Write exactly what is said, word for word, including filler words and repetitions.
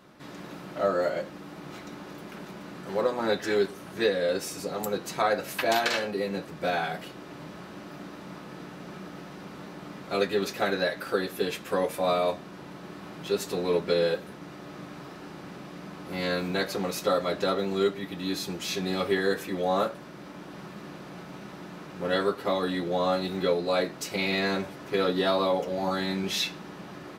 Alright. And what I'm going to do with this is I'm going to tie the fat end in at the back. That'll give us kind of that crayfish profile, just a little bit. And next I'm going to start my dubbing loop. You could use some chenille here if you want. Whatever color you want. You can go light tan, pale yellow, orange.